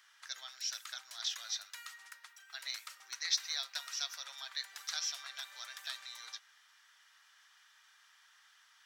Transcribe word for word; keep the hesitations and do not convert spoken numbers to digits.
કરવાનું સરકારનું આશ્વાસન અને વિદેશથી આવતા મુસાફરો માટે ઓછા સમયના ક્વોરન્ટાઇનની યોજના